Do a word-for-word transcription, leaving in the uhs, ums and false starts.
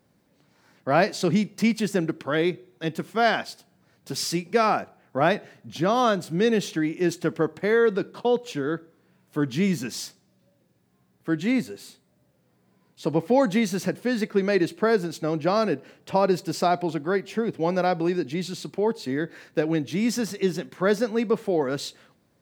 right? So he teaches them to pray and to fast, to seek God, right? John's ministry is to prepare the culture for Jesus, for Jesus. So before Jesus had physically made his presence known, John had taught his disciples a great truth, one that I believe that Jesus supports here, that when Jesus isn't presently before us,